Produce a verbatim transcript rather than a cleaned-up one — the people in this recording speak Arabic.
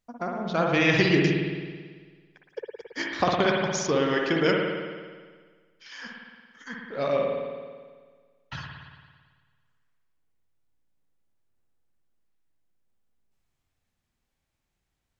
آه مش عارف ايه هي دي. حرفيا الصايمة كده. اه.